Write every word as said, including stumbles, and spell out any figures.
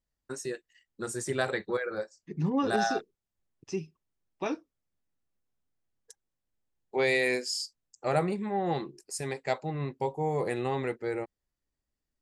infancia. No sé si la recuerdas. No, La, eso, sí. ¿Cuál? pues ahora mismo se me escapa un poco el nombre, pero